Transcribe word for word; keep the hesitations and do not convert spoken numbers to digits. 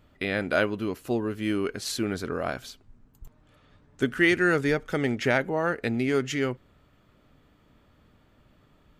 and I will do a full review as soon as it arrives. The creator of the upcoming Jaguar and Neo Geo